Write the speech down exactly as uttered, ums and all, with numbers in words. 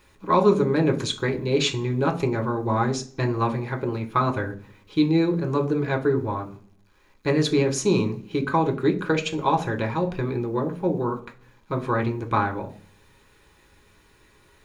But although the men of this great nation knew nothing of our wise and loving Heavenly Father, he knew and loved them every one. And as we have seen, he called a Greek Christian author to help him in the wonderful work of writing the Bible.